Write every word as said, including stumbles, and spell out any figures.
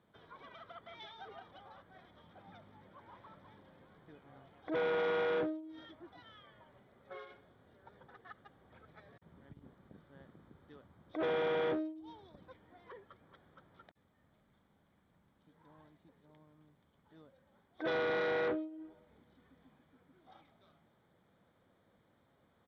Do it. Keep going, keep going. Do it.